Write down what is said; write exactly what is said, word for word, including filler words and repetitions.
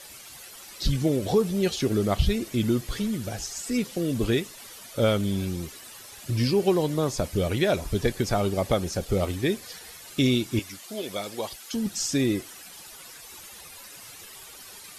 qui vont revenir sur le marché et le prix va s'effondrer. Euh, du jour au lendemain, ça peut arriver. Alors peut-être que ça arrivera pas, mais ça peut arriver. Et, et du coup, on va avoir toutes ces